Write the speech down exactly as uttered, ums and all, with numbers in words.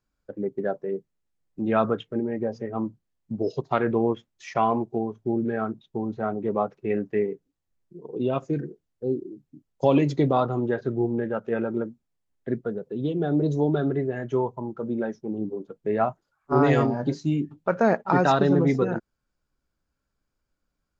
लेके जाते, या बचपन में जैसे हम बहुत सारे दोस्त शाम को स्कूल में आन, स्कूल से आने के बाद खेलते, या फिर कॉलेज के बाद हम जैसे घूमने जाते, अलग अलग ट्रिप पर जाते, ये मेमोरीज वो मेमोरीज हैं जो हम कभी लाइफ में नहीं भूल सकते, या हाँ उन्हें हम यार, किसी पता है आज की पिटारे में भी समस्या, बदल।